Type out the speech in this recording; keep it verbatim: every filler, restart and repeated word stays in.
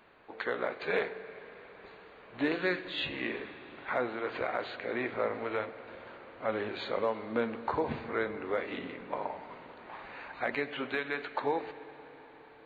وکالته. دلت چیه؟ حضرت عسکری فرمودن علیه السلام من کفر و ایمان. اگه تو دلت کفر